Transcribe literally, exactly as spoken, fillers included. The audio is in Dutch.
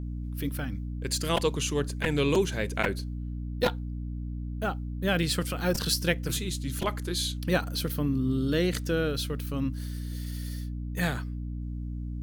Vind ik fijn. Het straalt ook een soort eindeloosheid uit. Ja. Ja, ja die soort van uitgestrekte... Precies, die vlaktes. Ja, een soort van leegte, een soort van... Ja...